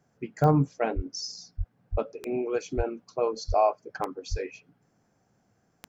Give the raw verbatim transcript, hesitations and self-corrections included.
become friends, but the Englishman closed off the conversation.